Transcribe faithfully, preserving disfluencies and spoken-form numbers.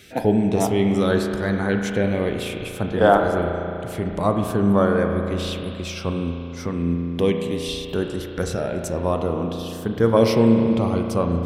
kommen, deswegen ja. sage ich dreieinhalb Sterne, aber ich, ich fand den, ja. also für den Barbie-Film war der wirklich, wirklich schon, schon deutlich, deutlich besser als erwartet und ich finde, der war schon unterhaltsam.